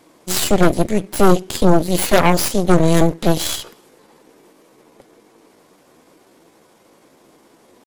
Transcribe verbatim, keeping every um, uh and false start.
sur les députés qui nous différencient de l'U M P.